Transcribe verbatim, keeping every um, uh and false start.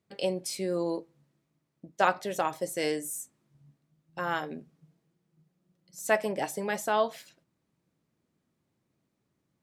into doctor's offices, um, second guessing myself.